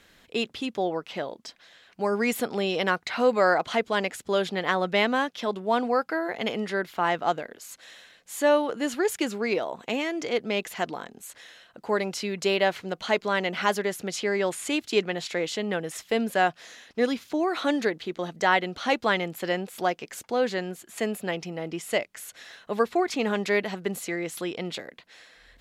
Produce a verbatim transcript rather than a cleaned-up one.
Eight people were killed. More recently, in October, a pipeline explosion in Alabama killed one worker and injured five others. So this risk is real, and it makes headlines. According to data from the Pipeline and Hazardous Materials Safety Administration, known as PHMSA, nearly four hundred people have died in pipeline incidents like explosions since nineteen ninety-six. Over fourteen hundred have been seriously injured.